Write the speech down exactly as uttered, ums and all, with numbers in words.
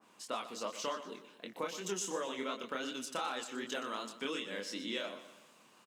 Stock was up sharply, and questions are swirling about the president's ties to Regeneron's billionaire C E O.